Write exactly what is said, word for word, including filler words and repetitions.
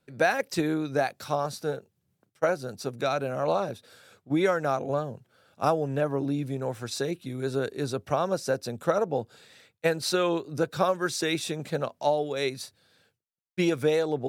back to that constant presence of God in our lives. We are not alone. I will never leave you nor forsake you is a is a promise that's incredible. And so the conversation can always be available